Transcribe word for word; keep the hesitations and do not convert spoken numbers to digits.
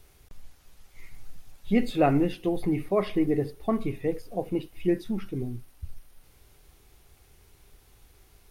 Hierzulande stoßen die Vorschläge des Pontifex auf nicht viel Zustimmung.